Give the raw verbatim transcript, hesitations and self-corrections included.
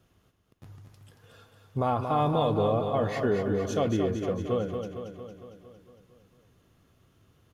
马哈茂德二世有效地整顿